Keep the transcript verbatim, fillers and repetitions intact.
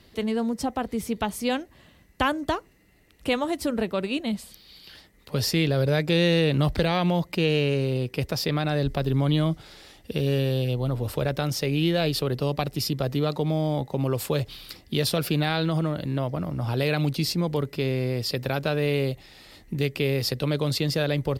Ha tenido mucha participación, tanta que hemos hecho un récord Guinness. Pues sí, la verdad que no esperábamos que, que esta Semana del Patrimonio eh, bueno, pues fuera tan seguida y sobre todo participativa como, como lo fue. Y eso al final nos, nos, bueno, nos alegra muchísimo porque se trata de, de que se tome conciencia de la importancia